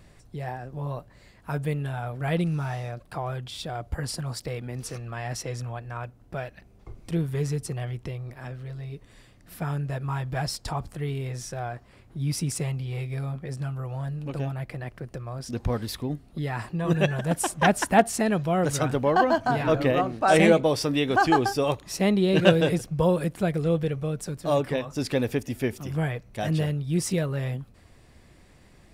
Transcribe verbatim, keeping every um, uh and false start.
Yeah, well, I've been uh, writing my uh, college uh, personal statements and my essays and whatnot, but through visits and everything, I've really found that my best top three is uh, U C San Diego is number one, okay. the one I connect with the most. The party school? Yeah, no, no, no, that's that's that's Santa Barbara. That's Santa Barbara? Yeah. Okay, I hear about San Diego too. So San Diego, it's both. It's like a little bit of both, so it's really okay. Cool. So it's kind of fifty fifty. Right, gotcha. And then U C L A.